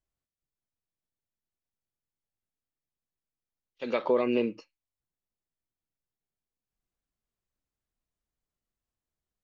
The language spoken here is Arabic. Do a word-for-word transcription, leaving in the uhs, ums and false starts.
تشجع كورة من امتى؟